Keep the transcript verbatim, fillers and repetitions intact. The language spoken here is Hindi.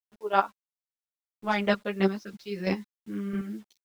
पूरा वाइंड अप करने में सब चीज़ें। हुँ।